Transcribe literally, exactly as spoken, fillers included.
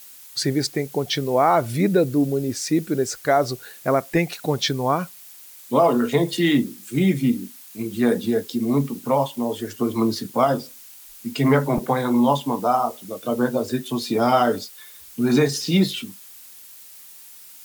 O serviço tem que continuar, a vida do município, nesse caso, ela tem que continuar? Cláudio, a gente vive um dia a dia aqui muito próximo aos gestores municipais, e quem me acompanha no nosso mandato, através das redes sociais, no exercício